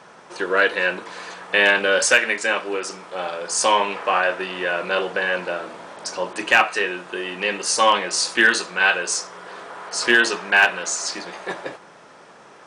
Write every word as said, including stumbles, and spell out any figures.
with your right hand. And a second example is a song by the uh, metal band, um, it's called Decapitated. The name of the song is Spheres of Madness. Spheres of Madness, excuse me.